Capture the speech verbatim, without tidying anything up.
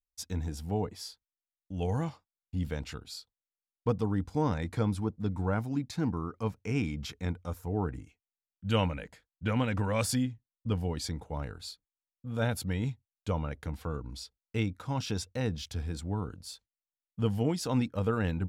in his voice. "Laura?" he ventures. But the reply comes with the gravelly timbre of age and authority. "Dominic. Dominic Rossi?" the voice inquires. "That's me," Dominic confirms, a cautious edge to his words. The voice on the other end